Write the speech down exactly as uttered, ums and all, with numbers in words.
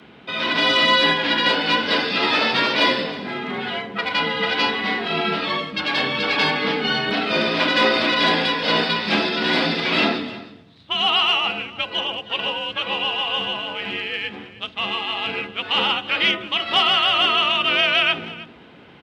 Salve, patria immortale!